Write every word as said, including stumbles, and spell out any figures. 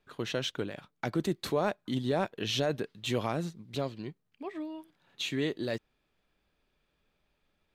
décrochage scolaire. À côté de toi, il y a Jade Duraz. Bienvenue. Bonjour. Tu es la